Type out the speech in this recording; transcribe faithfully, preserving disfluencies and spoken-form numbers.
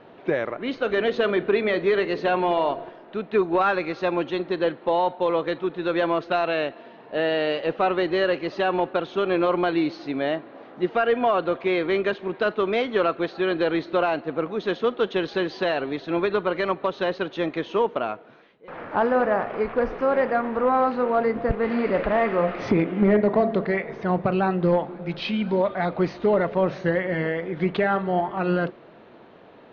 terra. Visto che noi siamo i primi a dire che siamo tutti uguali, che siamo gente del popolo, che tutti dobbiamo stare eh, e far vedere che siamo persone normalissime, di fare in modo che venga sfruttato meglio la questione del ristorante, per cui se sotto c'è il self-service non vedo perché non possa esserci anche sopra. Allora, il questore D'Ambroso vuole intervenire, prego. Sì, mi rendo conto che stiamo parlando di cibo e a quest'ora forse eh, il richiamo al